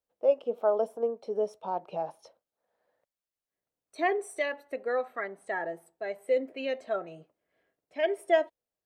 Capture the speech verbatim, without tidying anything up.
Thank you for listening to this podcast. ten Steps to Girlfriend Status by Cynthia Toney. ten Steps